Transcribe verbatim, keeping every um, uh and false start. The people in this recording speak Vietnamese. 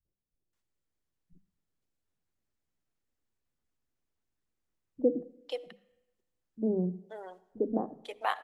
Kết, kết, ừ. Ừ. Kết bạn. Kết bạn.